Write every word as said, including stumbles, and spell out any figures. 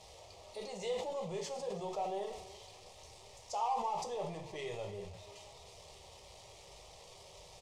এটি যে কোনো ভেষজের দোকানে চাওয়া মাত্রই আপনি পেয়ে যাবেন।